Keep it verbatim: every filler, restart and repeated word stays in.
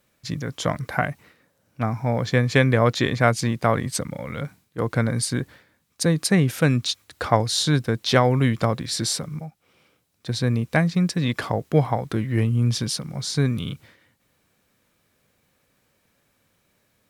自己的状态，然后先先了解一下自己到底怎么了，有可能是这这一份考试的焦虑到底是什么？就是你担心自己考不好的原因是什么？是你